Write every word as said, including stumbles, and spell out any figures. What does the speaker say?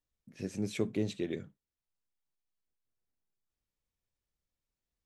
Sesiniz çok genç geliyor.